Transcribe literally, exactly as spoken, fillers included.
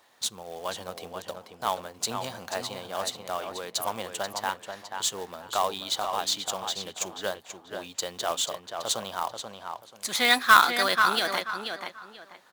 什么我完全都听不懂。那我们今天很开心的邀请到一位这方面的专家，就是我们高一消化系中心的主任吴怡珍教授。教授你好，教授你好，主持人好，各位朋友大家好。